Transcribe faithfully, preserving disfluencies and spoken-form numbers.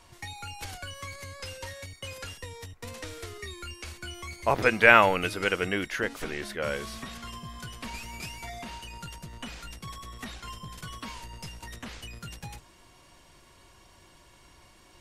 Up and down is a bit of a new trick for these guys.